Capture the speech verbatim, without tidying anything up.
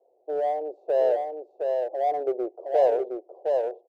He wants, uh, I want him to be close, be close.